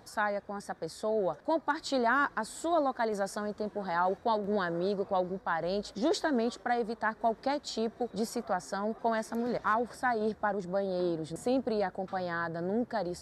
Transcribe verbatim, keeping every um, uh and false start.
Saia com essa pessoa, compartilhar a sua localização em tempo real com algum amigo, com algum parente, justamente para evitar qualquer tipo de situação com essa mulher. Ao sair para os banheiros, sempre ir acompanhada, nunca ir